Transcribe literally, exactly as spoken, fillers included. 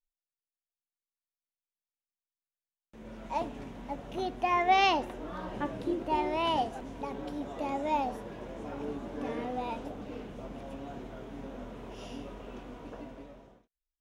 Aquí te ves. Aquí te ves. Aquí te ves. Aquí te ves.